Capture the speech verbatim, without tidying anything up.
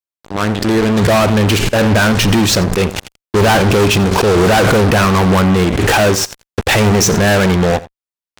mindedly are in the garden and just bend down to do something without engaging the core, without going down on one knee, because the pain isn't there anymore.